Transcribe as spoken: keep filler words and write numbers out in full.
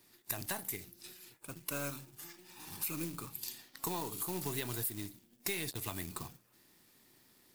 ¿Cantar qué? Cantar flamenco. ¿Cómo, cómo podríamos definir qué es el flamenco?